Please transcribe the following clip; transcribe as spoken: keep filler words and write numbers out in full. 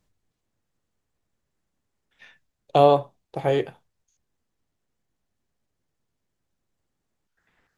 اه، ده حقيقة.